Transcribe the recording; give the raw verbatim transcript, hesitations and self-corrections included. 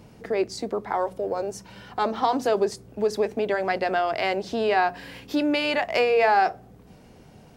create super powerful ones. Um, Hamza was was with me during my demo, and he uh, he made a uh,